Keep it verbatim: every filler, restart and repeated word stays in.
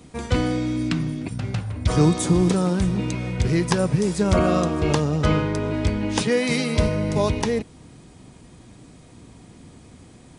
জোছনায় ভেজা ভেজা সেই পথে